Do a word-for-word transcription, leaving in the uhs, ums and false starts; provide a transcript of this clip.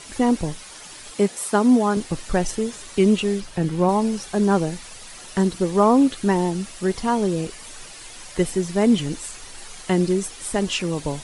Example: if someone oppresses, injures, and wrongs another, and the wronged man retaliates, this is vengeance, and is censurable.